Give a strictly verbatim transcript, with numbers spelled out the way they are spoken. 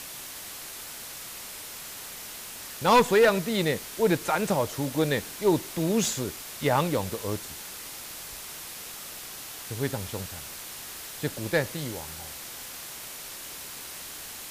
然后隋炀帝呢，为了斩草除根呢，又毒死杨勇的儿子，是非常凶残。所以古代帝王哦，